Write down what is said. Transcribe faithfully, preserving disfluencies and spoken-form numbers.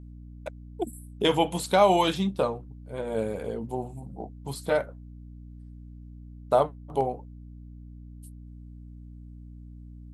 Eu vou buscar hoje, então. É, eu vou, vou buscar. Tá bom.